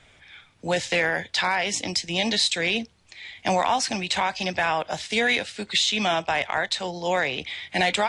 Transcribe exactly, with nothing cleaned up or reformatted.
with their ties into the industry. And we're also going to be talking about A Theory of Fukushima by Arto Lori. And I draw